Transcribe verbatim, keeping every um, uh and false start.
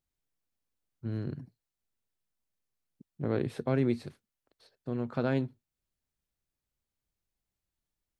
うん。だから、ある意味、その課題